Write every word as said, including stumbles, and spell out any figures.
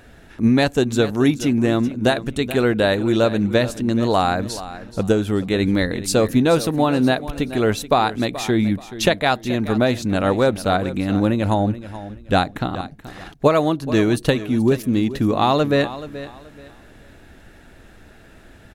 methods of reaching them that particular day. We love investing in the lives of those who are getting married. So if you know someone in that particular spot, make sure you check out the information at our website, again, winning at home dot com. What I want to do is take you with me to Olivet,